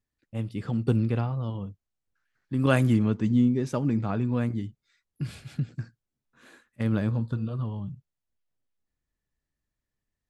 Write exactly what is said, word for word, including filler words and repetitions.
Em chỉ không tin cái đó thôi. Liên quan gì mà tự nhiên cái sóng điện thoại liên quan gì? Em là em không tin đó thôi.